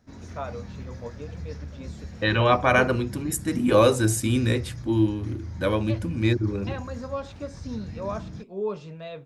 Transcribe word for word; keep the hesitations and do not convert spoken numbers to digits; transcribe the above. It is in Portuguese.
Cara, eu, tinha, eu morria de medo disso. Era uma parada muito misteriosa, assim, né? Tipo, dava É, muito medo, é, mano. mas eu acho que assim, eu acho que hoje, né,